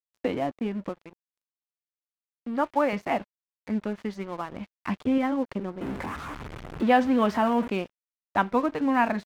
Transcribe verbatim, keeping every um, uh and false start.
ya tiempo. No puede ser. Entonces digo, vale, aquí hay algo que no me encaja. Y ya os digo, es algo que tampoco tengo una respuesta